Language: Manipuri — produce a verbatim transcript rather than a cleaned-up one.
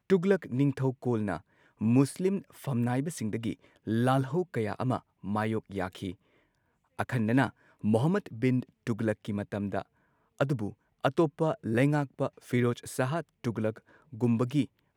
ꯇꯨꯘꯂꯛ ꯅꯤꯡꯊꯧꯀꯣꯜꯅ ꯃꯨꯁꯂꯤꯝ ꯐꯝꯅꯥꯏꯕꯁꯤꯡꯗꯒꯤ ꯂꯥꯜꯍꯧ ꯀꯌꯥ ꯑꯃ ꯃꯥꯌꯣꯛ ꯌꯥꯈꯤ, ꯑꯈꯟꯅꯅ ꯃꯨꯍꯝꯃꯗ ꯕꯤꯟ ꯇꯨꯘꯂꯛꯀꯤ ꯃꯇꯝꯗ, ꯑꯗꯨꯕꯨ ꯑꯇꯣꯞꯄ ꯂꯩꯉꯥꯛꯄ ꯐꯤꯔꯣꯖ ꯁꯥꯍ ꯇꯨꯘꯂꯛꯒꯨꯝꯕꯒꯤ